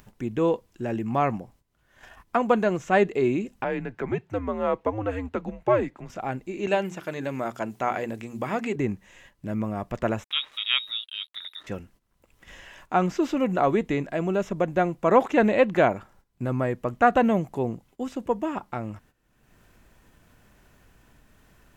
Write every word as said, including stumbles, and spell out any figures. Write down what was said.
Pido Lalimarmo. Ang bandang side A ay nagkamit ng mga pangunahing tagumpay kung saan iilan sa kanilang mga kanta ay naging bahagi din ng mga patalas. Ang susunod na awitin ay mula sa bandang Parokya ni Edgar na may pagtatanong kung uso pa ba ang